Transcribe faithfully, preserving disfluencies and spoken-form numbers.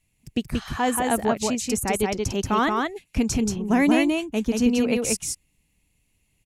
because, because of, of what she's decided, decided to take on, on continue, continue learning, learning and continue, continue ex-